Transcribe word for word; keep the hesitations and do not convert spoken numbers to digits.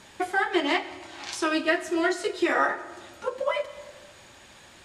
for a minute so he gets more secure. Good boy.